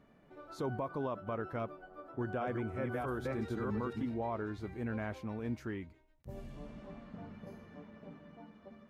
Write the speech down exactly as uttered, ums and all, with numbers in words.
So buckle up, Buttercup. We're diving headfirst into the murky waters of international intrigue.